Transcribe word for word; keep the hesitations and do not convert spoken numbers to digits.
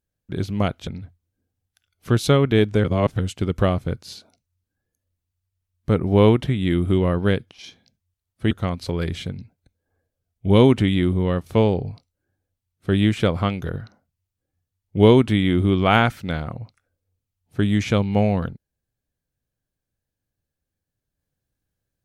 is much, for so did their offers to the prophets. But woe to you who are rich, for your consolation. Woe to you who are full, for you shall hunger. Woe to you who laugh now, for you shall mourn.